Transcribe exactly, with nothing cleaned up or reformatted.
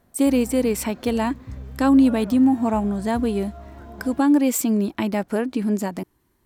जेरै जेरै साइकेला गावनि बायदि महराव नुजाबोयो, गोबां रेसिंनि आयदाफोर दिहुनजादों।